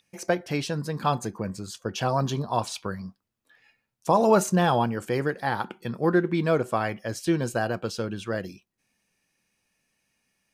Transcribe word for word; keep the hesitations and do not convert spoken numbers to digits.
expectations and consequences for challenging offspring. Follow us now on your favorite app in order to be notified as soon as that episode is ready.